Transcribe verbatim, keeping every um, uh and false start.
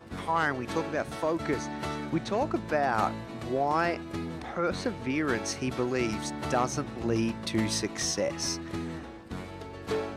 Kyron, we talk about focus. We talk about why perseverance, he believes, doesn't lead to success.